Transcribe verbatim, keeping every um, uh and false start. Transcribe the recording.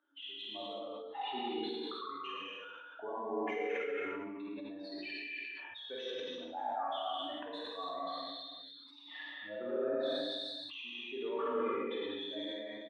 She's mother, hideous creature, grumbled and reading a message, especially in the house and necklace eyes. Nevertheless, she took it all away to his name,